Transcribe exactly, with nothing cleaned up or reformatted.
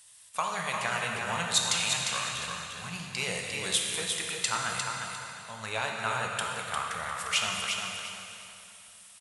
Father had got into one of his tantrums, and when he did, he was fixed to be tied. Only I'd not have took the contract for some for something.